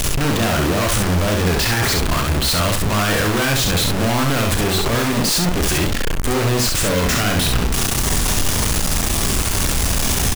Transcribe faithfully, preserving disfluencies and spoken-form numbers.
No doubt he often invited attacks upon himself by Erasmus, born of his ardent sympathy for his fellow tribesmen.